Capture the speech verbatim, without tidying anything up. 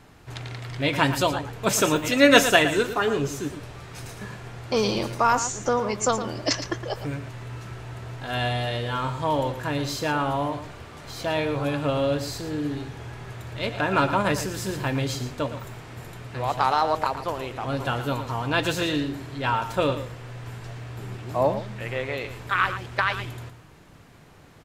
没砍中，为什么今天的骰子发生什么事？哎、欸，八十都没中了。呃，然后看一下哦，下一个回合是，哎、欸，白马刚才是不是还没行动啊？我要打啦，我打不中你，打不中。我打不中，好，那就是亚特。哦，可以可以可以，嘎一嘎一。